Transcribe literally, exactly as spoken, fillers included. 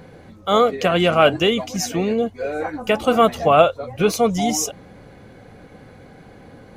un Carriera dei Kisung, quatre-vingt-trois, deux cent dix